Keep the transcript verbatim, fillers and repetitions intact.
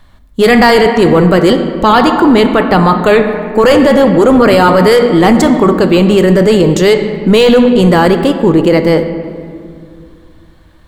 இரண்டாயிரத்தி ஒன்பதில் பாதிக்கும் மேற்பட்ட மக்கள் குறைந்தது ஒரு முறையாவது லஞ்சம் கொடுக்க வேண்டியிருந்தது என்று மேலும் இந்த அறிக்கை கூறுகிறது.